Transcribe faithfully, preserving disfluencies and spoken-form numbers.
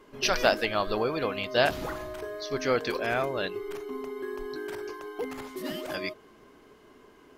Chuck that thing out of the way, we don't need that. Switch over to Al and have you